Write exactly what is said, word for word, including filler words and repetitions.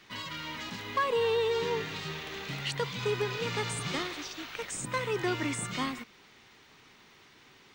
Париж, чтоб ты бы мне как сказочник, как старый добрый сказок.